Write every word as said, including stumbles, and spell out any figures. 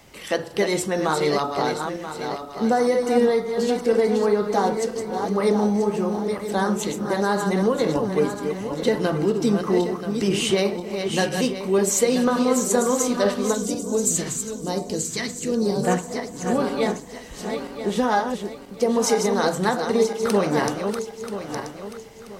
Kedy sme mali lapát. Da je že to veď môj otec, mojemu mužu, Francis, da nás nemôžemo pojsť. Že na butinku píše, na dvi kurse imamo zanosiť až na dvi kurse. Majka, sťaťunia, sťaťunia. Žád, ťa musíte nás naprieť koňa.